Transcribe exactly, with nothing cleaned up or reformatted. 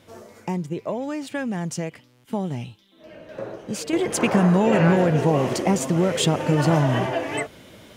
and the always romantic Folly. The students become more and more involved as the workshop goes on.